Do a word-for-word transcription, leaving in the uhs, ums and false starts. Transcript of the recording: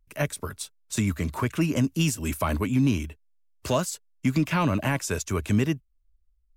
experts so you can quickly and easily find what you need. Plus, you can count on access to a committed